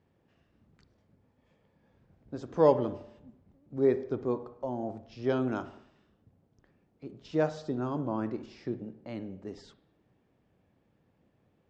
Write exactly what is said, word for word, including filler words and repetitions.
There's a problem with the book of Jonah. It just, in our mind, it shouldn't end this